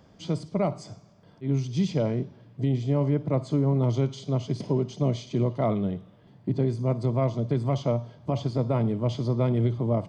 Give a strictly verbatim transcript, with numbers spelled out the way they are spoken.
Przez pracę. Już dzisiaj więźniowie pracują na rzecz naszej społeczności lokalnej i to jest bardzo ważne. To jest wasza, wasze zadanie, wasze zadanie wychowawcze.